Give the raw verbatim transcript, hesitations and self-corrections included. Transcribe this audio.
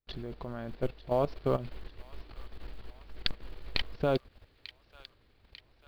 le come third post.